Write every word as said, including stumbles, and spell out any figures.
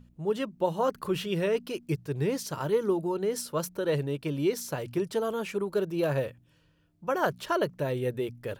मुझे बहुत खुशी है कि इतने सारे लोगों ने स्वस्थ रहने के लिए साइकिल चलाना शुरू कर दिया है। बड़ा अच्छा लगता है यह देख कर।